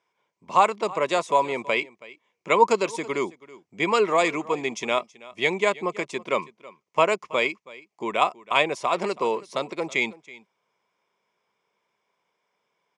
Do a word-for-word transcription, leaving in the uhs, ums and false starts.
భారత ప్రజాస్వామ్యంపై ప్రముఖ దర్శకుడు బిమల్ రాయ్ రూపొందించిన వ్యంగ్యాత్మక చిత్రం ఫరక్ పై కూడా ఆయన సాధనతో సంతకం చేయించారు.